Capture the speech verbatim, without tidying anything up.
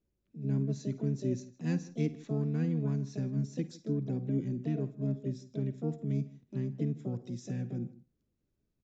Number sequence is S eight four nine one seven six two W and date of birth is twenty-fourth May nineteen forty-seven.